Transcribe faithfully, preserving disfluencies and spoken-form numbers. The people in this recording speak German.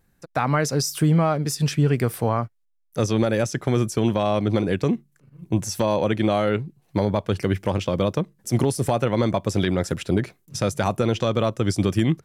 damals als Streamer ein bisschen schwieriger vor? Also meine erste Konversation war mit meinen Eltern und das war original, Mama, Papa, ich glaube, ich brauche einen Steuerberater. Zum großen Vorteil war mein Papa sein Leben lang selbstständig. Das heißt, er hatte einen Steuerberater, wir sind dorthin.